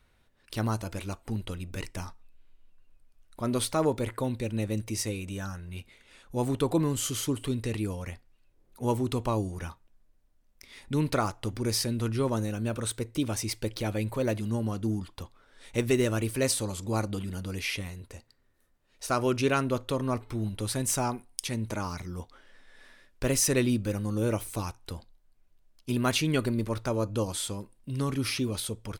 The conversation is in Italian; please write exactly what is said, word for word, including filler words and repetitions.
chiamata per l'appunto libertà. Quando stavo per compierne ventisei di anni, ho avuto come un sussulto interiore. Ho avuto paura. D'un tratto, pur essendo giovane, la mia prospettiva si specchiava in quella di un uomo adulto e vedeva riflesso lo sguardo di un adolescente. Stavo girando attorno al punto, senza centrarlo. Per essere libero non lo ero affatto. Il macigno che mi portavo addosso non riuscivo a sopportarlo.